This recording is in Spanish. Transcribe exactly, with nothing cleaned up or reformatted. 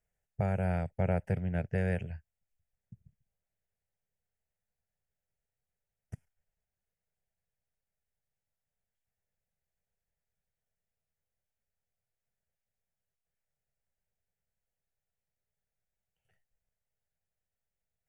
para, para terminar de verla.